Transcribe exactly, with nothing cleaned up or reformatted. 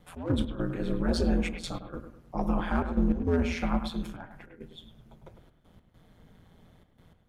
Fordsburg is a residential suburb, although having numerous shops and factories.